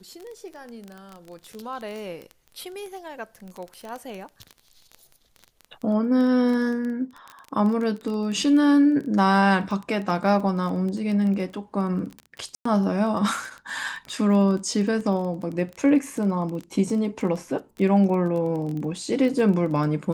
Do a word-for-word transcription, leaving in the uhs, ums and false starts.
쉬는 시간이나 뭐 주말에 취미생활 같은 거 혹시 하세요? 저는 아무래도 쉬는 날 밖에 나가거나 움직이는 게 조금 귀찮아서요. 주로 집에서 막 넷플릭스나 뭐 디즈니 플러스 이런 걸로 뭐 시리즈물 많이 보는